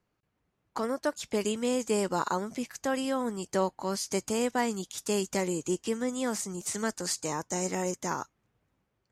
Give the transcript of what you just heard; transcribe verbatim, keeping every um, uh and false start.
このときペリメーデーはアンフィクトリオンに同行してテーバイに来ていたり、リキムニオスに妻として与えられた。